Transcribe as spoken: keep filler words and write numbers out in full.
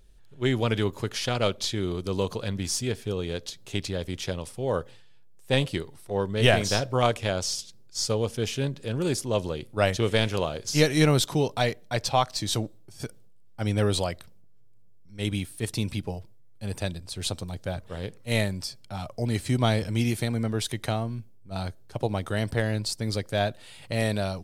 We want to do a quick shout out to the local N B C affiliate, K T I V Channel four. Thank you for making yes. that broadcast so efficient and really lovely right. to evangelize. Yeah, you know, it's cool. I, I talked to, so, th- I mean, there was like maybe fifteen people in attendance or something like that. Right. And uh, only a few of my immediate family members could come, uh, a couple of my grandparents, things like that. And uh,